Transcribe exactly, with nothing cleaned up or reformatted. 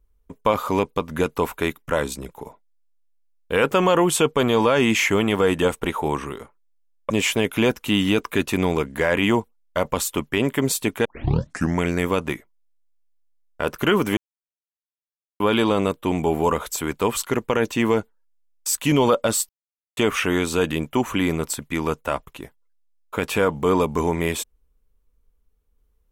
Пахло подготовкой к празднику. Это Маруся поняла, еще не войдя в прихожую. В ночной клетке едко тянуло гарью, а по ступенькам стекали мыльной воды. Открыв дверь, свалила на тумбу ворох цветов с корпоратива, скинула остевшие за день туфли и нацепила тапки. Хотя было бы уместно.